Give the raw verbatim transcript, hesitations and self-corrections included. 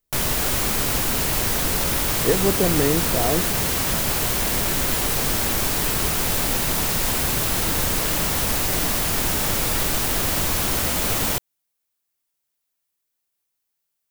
Eu vou também, tá?